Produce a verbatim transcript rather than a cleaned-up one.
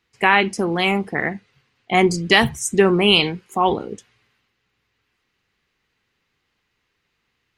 Guide to Lancre and Death's Domain followed.